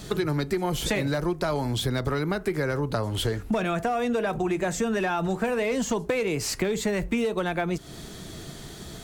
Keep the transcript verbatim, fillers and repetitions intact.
Y nos metimos sí. en la ruta once, en la problemática de la ruta once. Bueno, estaba viendo la publicación de la mujer de Enzo Pérez, que hoy se despide con la camiseta